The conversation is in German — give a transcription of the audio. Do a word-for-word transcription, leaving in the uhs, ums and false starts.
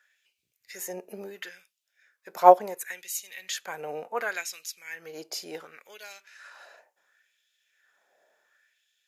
Wir sind müde. Wir brauchen jetzt ein bisschen Entspannung oder lass uns mal meditieren oder